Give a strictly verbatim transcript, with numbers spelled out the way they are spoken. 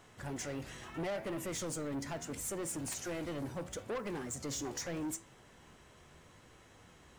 country. American officials are in touch with citizens stranded and hope to organize additional trains